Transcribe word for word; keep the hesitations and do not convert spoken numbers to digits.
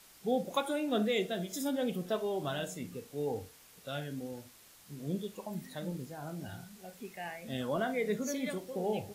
뭐 복합적인 건데 일단 위치 선정이 좋다고 말할 수 있겠고 그 다음에 뭐 운도 조금 작용되지 않았나. 럭키가이. 네, 워낙에 이제 흐름이 좋고